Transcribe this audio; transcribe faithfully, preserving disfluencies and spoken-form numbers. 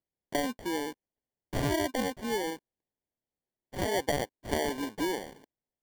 Thank you. How about you? How about how you doing?